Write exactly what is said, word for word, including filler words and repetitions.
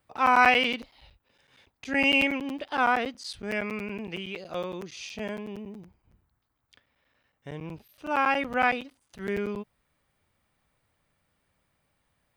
I'd dreamed I'd swim the ocean and fly right through